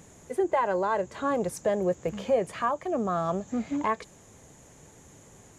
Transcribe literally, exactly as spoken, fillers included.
Isn't that a lot of time to spend with the kids? How can a mom mm-hmm. act